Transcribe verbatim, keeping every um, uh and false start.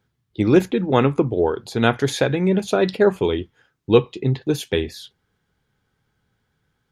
He lifted one of the boards and after setting it aside carefully, looked into the space.